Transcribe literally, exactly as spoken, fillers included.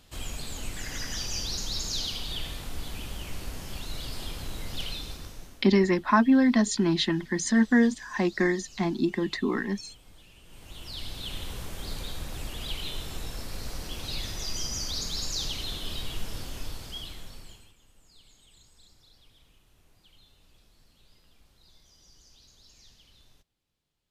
It is a popular destination for surfers, hikers, and eco-tourists.